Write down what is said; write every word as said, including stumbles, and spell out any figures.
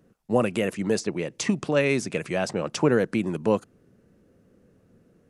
One, again, if you missed it, we had two plays. Again, if you ask me on Twitter at Beating the Book,